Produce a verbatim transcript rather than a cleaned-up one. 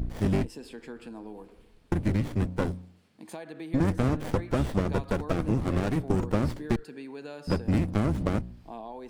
Sister Church in the Lord. Excited to be here, excited to preach God's Word, and for His Spirit to be with us, and uh, always